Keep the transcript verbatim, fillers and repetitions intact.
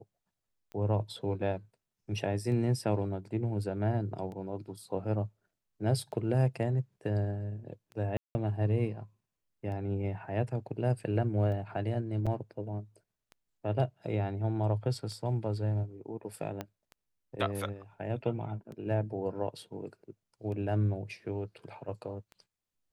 ورقص ولعب. مش عايزين ننسى رونالدينو زمان أو رونالدو الظاهرة. الناس كلها كانت آه، لاعيبة مهارية، يعني حياتها كلها في اللم. وحاليا نيمار طبعا. فلا يعني هم راقصي السامبا زي ما بيقولوا فعلا. لا ف... آه، حياتهم على اللعب والرقص وال- واللم والشوت والحركات.